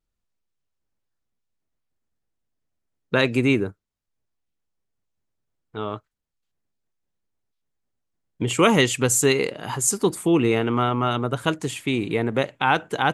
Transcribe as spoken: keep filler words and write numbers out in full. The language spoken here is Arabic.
لا، الجديدة. اه، مش وحش بس حسيته طفولي يعني، ما ما ما دخلتش فيه يعني، بق- قعدت قعدت